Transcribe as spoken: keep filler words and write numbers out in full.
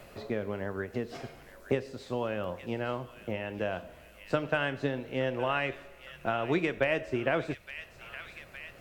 It's good whenever it hits hits the soil, you know. And uh, sometimes in in life uh, we get bad seed. I was just